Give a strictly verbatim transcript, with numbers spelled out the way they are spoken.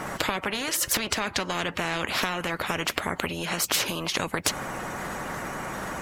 properties. So we talked a lot about how their cottage property has changed over time.